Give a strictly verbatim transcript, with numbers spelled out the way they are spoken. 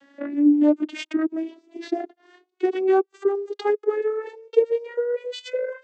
Never disturb me, getting up from the typewriter and giving you a